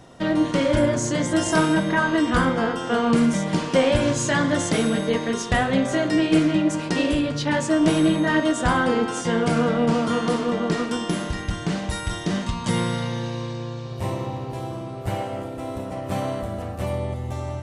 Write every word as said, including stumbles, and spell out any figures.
And this is the song of common homophones. They sound the same with different spellings and meanings. Each has a meaning that is all its own.